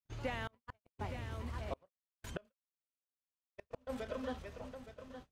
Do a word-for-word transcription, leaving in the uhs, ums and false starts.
Down, down, bedroom, bedroom, bedroom, bedroom, bedroom.